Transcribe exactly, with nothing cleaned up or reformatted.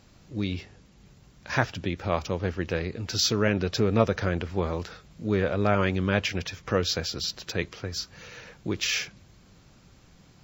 we have to be part of every day, and to surrender to another kind of world, we're allowing imaginative processes to take place, which